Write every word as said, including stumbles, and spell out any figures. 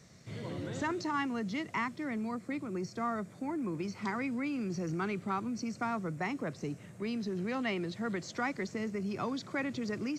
Sometime legit actor and more frequently star of porn movies, Harry Reams has money problems. He's filed for bankruptcy. Reams, whose real name is Herbert Stryker, says that he owes creditors at least